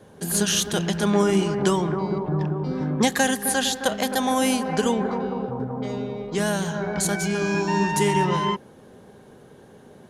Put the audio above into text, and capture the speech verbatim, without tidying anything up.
Кажется, что это мой дом. Мне кажется, что это мой друг. Я посадил дерево